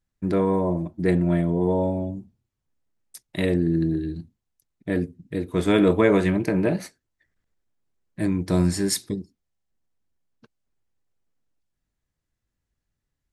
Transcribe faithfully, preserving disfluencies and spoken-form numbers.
viendo de nuevo el, el, el coso de los juegos, ¿sí me entendés? Entonces, pues,